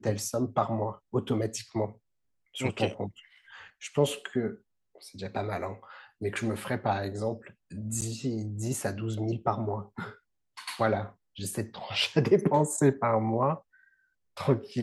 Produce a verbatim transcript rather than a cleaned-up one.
telle somme par mois, automatiquement, sur Ok. ton compte. Je pense que c'est déjà pas mal, hein, mais que je me ferais par exemple dix, dix à douze mille par mois. Voilà, j'ai cette tranche à dépenser par mois, tranquille.